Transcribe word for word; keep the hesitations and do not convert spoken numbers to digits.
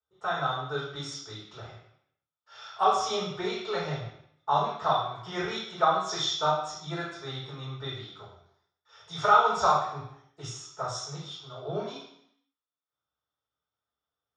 Miteinander bis Bethlehem. Als sie in Bethlehem ankamen, geriet die ganze Stadt ihretwegen in Bewegung. Die Frauen sagten: Ist das nicht Naomi?